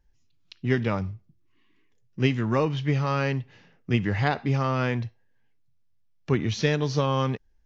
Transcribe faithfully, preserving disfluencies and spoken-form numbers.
You're done. Leave your robes behind. Leave your hat behind. Put your sandals on.